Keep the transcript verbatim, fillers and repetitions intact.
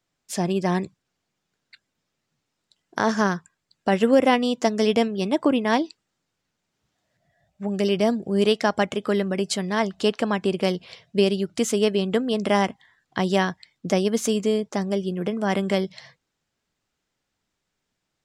சரிதான். ஆஹா, பழுவூர் ராணி தங்களிடம் என்ன கூறினாள்? உங்களிடம் உயிரை காப்பாற்றிக் கொள்ளும்படி சொன்னால் கேட்க மாட்டீர்கள், வேறு யுக்தி செய்ய வேண்டும் என்றார். ஐயா, தயவு செய்து தாங்கள் என்னுடன் வாருங்கள்.